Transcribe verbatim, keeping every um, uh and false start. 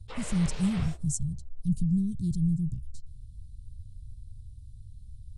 He felt ill, he said, and could not eat another bite.